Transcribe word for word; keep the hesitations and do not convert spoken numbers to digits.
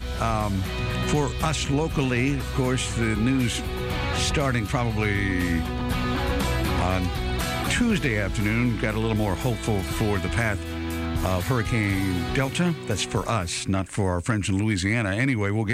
Um, for us locally, of course, the news starting probably on Tuesday afternoon got a little more hopeful for the path of Hurricane Delta. That's for us, not for our friends in Louisiana. Anyway, we'll get